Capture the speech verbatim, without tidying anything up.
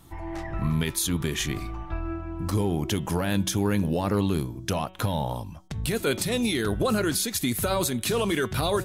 Mitsubishi. Go to grand touring waterloo dot com. Get the ten year, one hundred sixty thousand kilometer power